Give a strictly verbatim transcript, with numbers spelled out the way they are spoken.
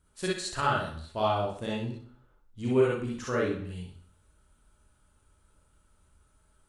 Six times, vile thing, you would have betrayed me.